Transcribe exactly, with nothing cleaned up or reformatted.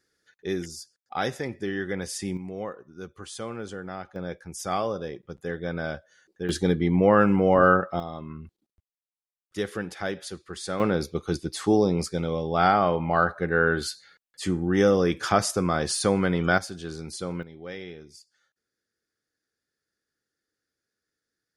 is I think that you're going to see more. The personas are not going to consolidate, but they're going to. There's going to be more and more um, different types of personas because the tooling is going to allow marketers to really customize so many messages in so many ways.